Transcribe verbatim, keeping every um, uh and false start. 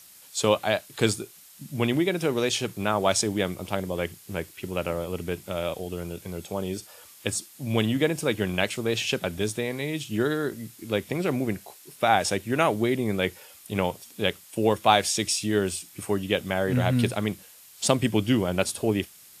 So I, because when we get into a relationship now, when I say we, I'm, I'm talking about like like people that are a little bit uh, older in, the, in their twenties. It's when you get into like your next relationship at this day and age, you're like things are moving fast. Like you're not waiting like, you know, like four, five, six years before you get married mm-hmm. or have kids. I mean, some people do, and that's totally